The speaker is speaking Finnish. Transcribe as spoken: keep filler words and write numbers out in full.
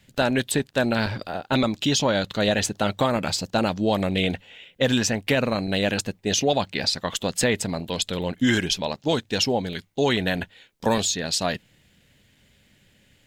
Nyt sitten M M-kisoja, jotka järjestetään Kanadassa tänä vuonna, niin edellisen kerran ne järjestettiin Slovakiassa kaksituhattaseitsemäntoista, jolloin Yhdysvallat voitti ja Suomi oli toinen. Pronssia sai